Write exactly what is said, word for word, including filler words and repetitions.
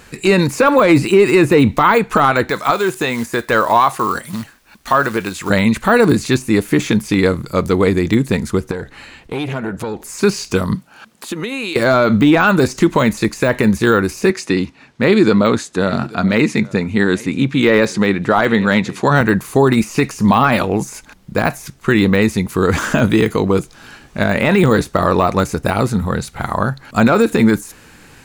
In some ways, it is a byproduct of other things that they're offering. Part of it is range. Part of it is just the efficiency of, of the way they do things with their eight hundred volt system. To me, uh, beyond this two point six seconds, zero to sixty, maybe the most uh, amazing thing here is the E P A estimated driving range of four hundred forty-six miles. That's pretty amazing for a vehicle with uh, any horsepower, a lot less one thousand horsepower. Another thing that's